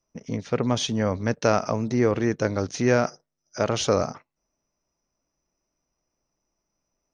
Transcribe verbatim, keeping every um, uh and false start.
Informazio meta handi orrietan galtzea erraza da.